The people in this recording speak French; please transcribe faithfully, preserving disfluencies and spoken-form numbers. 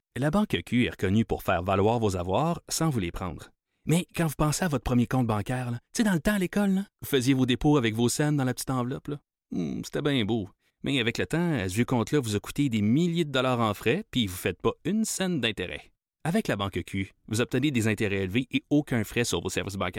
La Banque Q est reconnue pour faire valoir vos avoirs sans vous les prendre. Mais quand vous pensez à votre premier compte bancaire, tu sais, dans le temps à l'école, là, vous faisiez vos dépôts avec vos scènes dans la petite enveloppe. Là. Hum, c'était bien beau. Mais avec le temps, ce vieux compte-là vous a coûté des milliers de dollars en frais, puis vous ne faites pas une scène d'intérêt. Avec la Banque Q, vous obtenez des intérêts élevés et aucun frais sur vos services bancaires.